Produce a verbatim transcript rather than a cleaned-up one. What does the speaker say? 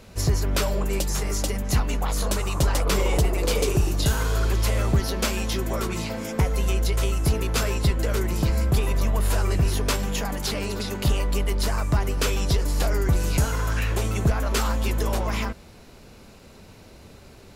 Racism don't exist, and tell me why so many black men in a cage. The terrorism made you worry. At the age of eighteen, he played you dirty. Gave you a felony, so when you try to change, you can't get a job by the age of thirty. When you gotta lock your door.